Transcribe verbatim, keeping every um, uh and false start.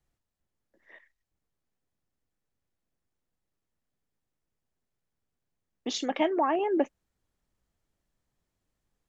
مش مكان معين بس.